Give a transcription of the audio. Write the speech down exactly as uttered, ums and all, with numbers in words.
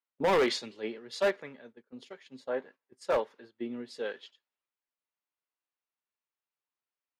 More recently, recycling at the construction site itself is being researched.